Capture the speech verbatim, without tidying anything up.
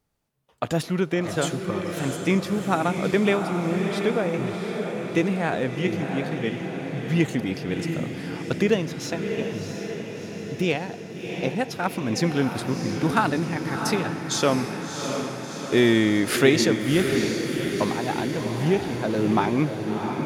Og der slutter den så. Det er en two-parter, og dem laver de nogle stykker af. Denne her er virkelig, virkelig vel. Virkelig, virkelig velskrevet. Og det, der er interessant her, det er, at her træffer man simpelthen en beslutning. Du har den her karakter, som øh, Fraser virkelig, og mange andre virkelig har lavet mange